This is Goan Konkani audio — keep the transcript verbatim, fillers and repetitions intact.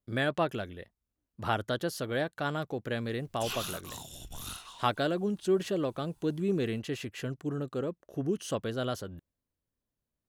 मेळपाक लागले. भारताच्या सगळ्या काना कोपऱ्यामेरेन पावपाक लागलें. हाका लागून चडश्या लोकांक पदवी मेरेनचें शिक्षण पूर्ण करप खुबूच सोंपें जालां सध्या.